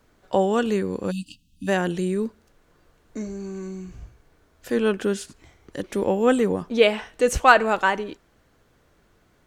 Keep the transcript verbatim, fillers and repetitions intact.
overleve og ikke være at leve? Mm. Føler du, at du overlever? Ja, det tror jeg, du har ret i.